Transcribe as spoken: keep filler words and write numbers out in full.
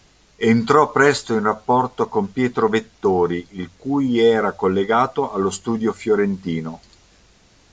Entrò presto in rapporto con Pietro Vettori, il cui era collegato allo studio fiorentino.